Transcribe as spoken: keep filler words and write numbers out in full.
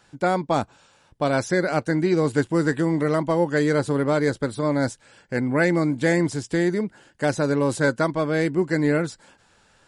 Tampa para ser atendidos después de que un relámpago cayera sobre varias personas en Raymond James Stadium, casa de los uh, Tampa Bay Buccaneers.